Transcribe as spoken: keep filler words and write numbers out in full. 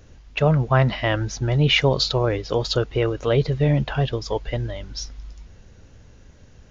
John Wyndham's many short stories also appear with later variant titles or pen names.